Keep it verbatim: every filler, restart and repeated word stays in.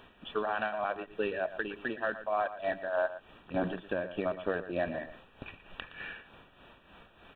Toronto, obviously, uh, pretty pretty hard fought, and uh, you know just uh, came up short at the end there.